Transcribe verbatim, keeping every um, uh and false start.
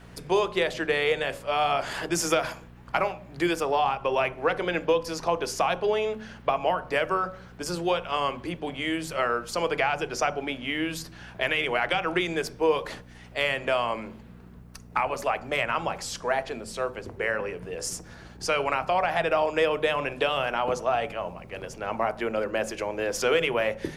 This book yesterday, and if uh, this is a, I don't do this a lot, but like recommended books. This is called Discipling by Mark Dever. This is what um, people use, or some of the guys that disciple me used. And anyway, I got to reading this book, and um, I was like, man, I'm like scratching the surface barely of this. So when I thought I had it all nailed down and done, I was like, oh my goodness, now I'm going to have to do another message on this. So anyway,